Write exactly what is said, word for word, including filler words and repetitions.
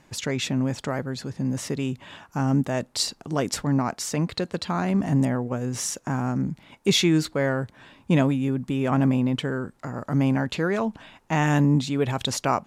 frustration with drivers within the city um, that lights were not synced at the time, and there was um, issues where, you know, you would be on a main inter or a main arterial, and you would have to stop